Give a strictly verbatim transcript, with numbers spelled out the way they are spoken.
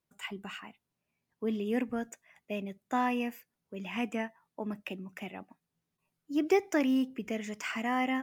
سطح البحر، واللي يربط بين الطايف والهدى ومكة المكرمة. يبدأ الطريق بدرجة حرارة